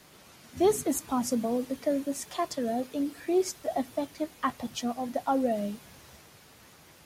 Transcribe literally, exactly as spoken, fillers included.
This is possible because the scatterer increased the effective aperture of the array.